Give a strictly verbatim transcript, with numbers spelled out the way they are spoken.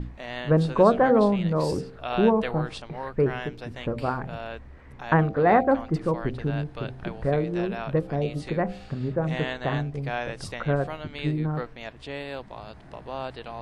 And when so God alone knows uh, who of us is fated to survive. Uh, I'm glad of this opportunity that, to tell you that, that I regret the misunderstanding that occurred between us. And then the guy that's standing in front of me who broke me out of jail, blah, blah, blah, did all